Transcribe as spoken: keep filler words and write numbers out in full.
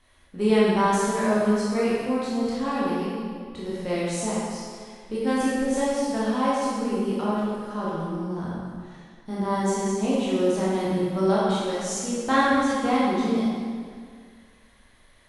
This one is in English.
The ambassador owed his great fortune entirely to the fair sex, because he possessed to the highest degree the art of coddling love, and as his nature was eminently voluptuous, he found his advantage in it.